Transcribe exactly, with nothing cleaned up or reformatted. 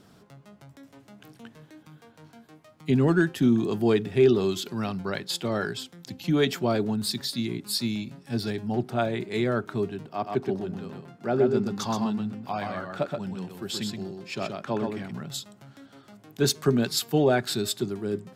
In order to avoid halos around bright stars, the Q H Y one sixty-eight C has a multi-A R-coded optical window rather than the common I R cut window for single-shot color cameras. This permits full access to the red